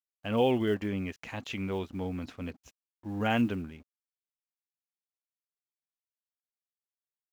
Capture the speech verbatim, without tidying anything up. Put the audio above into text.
And all we're doing is catching those moments when it's randomly